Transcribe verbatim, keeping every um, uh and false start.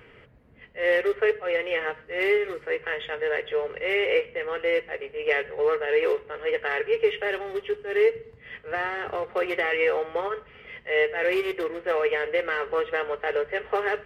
روزهای پایانی هفته، روزهای پنجشنبه و جمعه احتمال پدیده گرد و غبار برای استانهای غربی کشورمون وجود داره و آبهای دریای عمان برای دو روز آینده مواج و متلاطم خواهد